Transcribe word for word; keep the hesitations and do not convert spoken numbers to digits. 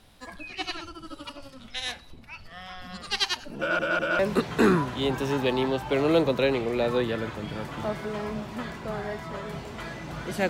Y entonces venimos, pero no lo encontré en ningún lado y ya lo encontré aquí. Y se